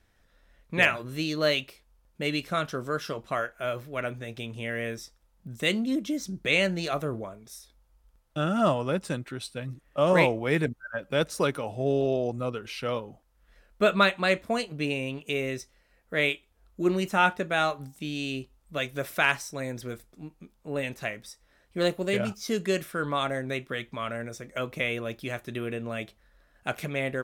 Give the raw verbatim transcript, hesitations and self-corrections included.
Now, yeah. the, like, maybe controversial part of what I'm thinking here is, then you just ban the other ones. Oh, that's interesting. Oh, right. Wait a minute. That's like a whole nother show. But my, my point being is, right, when we talked about the, like, the fast lands with land types, you're like, well, they'd yeah. be too good for modern. They'd break modern. It's like, okay, like, you have to do it in, like, a commander